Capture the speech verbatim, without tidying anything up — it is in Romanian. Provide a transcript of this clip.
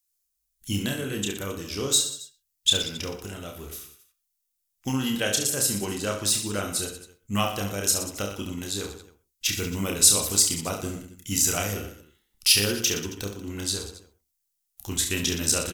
Inelele începeau de jos și ajungeau până la vârf. Unul dintre acestea simboliza cu siguranță noaptea în care s-a luptat cu Dumnezeu și când numele său a fost schimbat în Israel, cel ce luptă cu Dumnezeu. Cum scrie în Geneza